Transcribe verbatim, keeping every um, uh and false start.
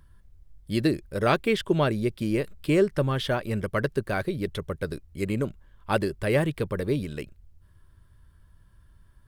இது ராகேஷ் குமார் இயக்கிய கேல் தமாஷா என்ற படத்துக்காக இயற்றப்பட்டது, எனினும் அது தயாரிக்கப்படவே இல்லை.